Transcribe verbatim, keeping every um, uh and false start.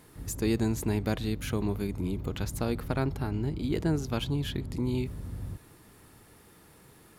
Jest to jeden z najbardziej przełomowych dni podczas całej kwarantanny i jeden z ważniejszych dni